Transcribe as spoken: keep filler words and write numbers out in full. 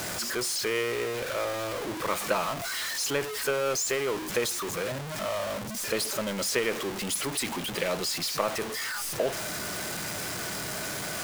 се а, оправда. След а, серия от тестове, а, тестване на серията от инструкции, които трябва да се изпратят от